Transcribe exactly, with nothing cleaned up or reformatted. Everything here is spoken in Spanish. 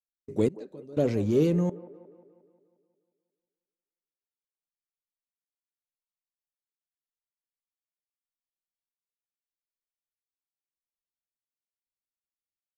cuenta cuando era relleno.